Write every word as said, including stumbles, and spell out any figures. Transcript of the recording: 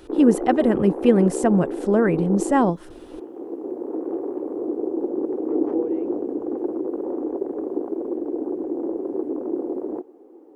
He was evidently feeling somewhat flurried himself.